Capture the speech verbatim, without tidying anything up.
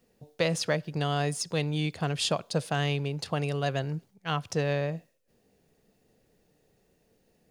best recognised when you kind of shot to fame in twenty eleven after